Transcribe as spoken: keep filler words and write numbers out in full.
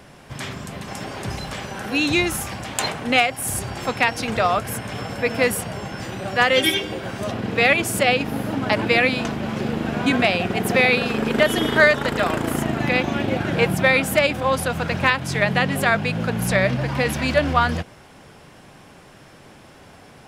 We use nets for catching dogs because that is very safe and very humane. It's very, it doesn't hurt the dogs, okay? It's very safe also for the catcher, and that is our big concern because we don't want